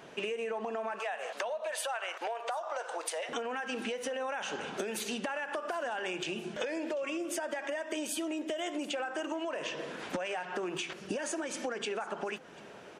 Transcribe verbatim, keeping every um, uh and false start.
Imobiliarii româno-maghiare. Două persoane montau plăcuțe în una din piețele orașului, în sfidarea totală a legii, în dorința de a crea tensiuni interetnice la Târgu Mureș. Păi atunci, ia să mai spună cineva că poliția